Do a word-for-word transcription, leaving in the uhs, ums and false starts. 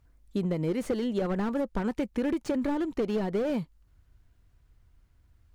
இந்த நெரிசலில் எவனாவது பணத்தை திருடிச் சென்றாலும் தெரியாதே.